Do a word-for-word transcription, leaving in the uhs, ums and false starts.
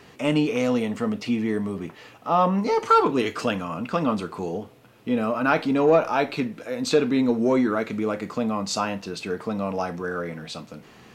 any alien from a T V or movie. Um, yeah, probably a Klingon. Klingons are cool. You know, and I, you know what? I could, instead of being a warrior, I could be like a Klingon scientist or a Klingon librarian or something.